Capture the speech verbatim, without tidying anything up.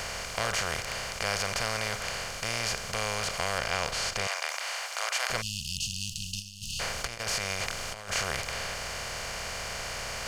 archery. Guys, I'm telling you, these bows are outstanding. Go check them out. P S E Archery.